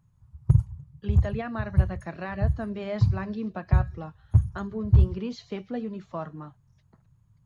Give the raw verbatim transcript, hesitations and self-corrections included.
L'italià marbre de Carrara també és blanc i impecable, amb un tint gris feble i uniforme.